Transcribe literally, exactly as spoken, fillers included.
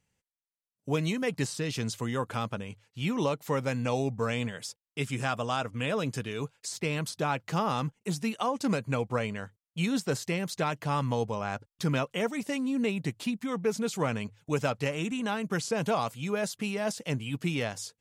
When you make decisions for your company, you look for the no-brainers. If you have a lot of mailing to do, Stamps dot com is the ultimate no-brainer. Use the Stamps dot com mobile app to mail everything you need to keep your business running with up to eighty-nine percent off U S P S and U P S.